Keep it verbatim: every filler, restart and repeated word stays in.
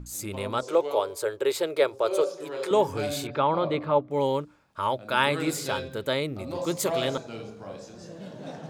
सिनेमांतलो concentration कॅम्पाचो इतलो हळशिकावणो देखाव पळोवन हांव कांय दीस शांततायेन न्हिदूंकच शकलें ना.